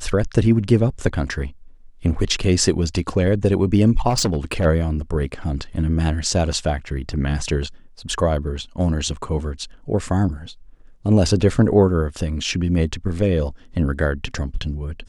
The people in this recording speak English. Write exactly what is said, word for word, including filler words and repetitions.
threat that he would give up the country, in which case it was declared that it would be impossible to carry on the brake hunt in a manner satisfactory to masters, subscribers, owners of coverts, or farmers, unless a different order of things should be made to prevail in regard to Trumpleton Wood.